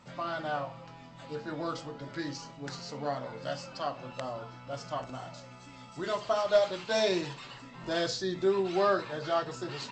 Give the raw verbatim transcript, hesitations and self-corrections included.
find out if it works with the piece, which is serratos. That's top of the dog. That's top notch. We done found out today that she do work, as y'all can see the